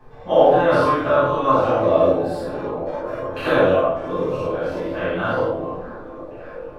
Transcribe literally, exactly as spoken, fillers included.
もうね、そういったことがちょっとあるんですけど、機会があればどうぞ紹介していきたいなと思います。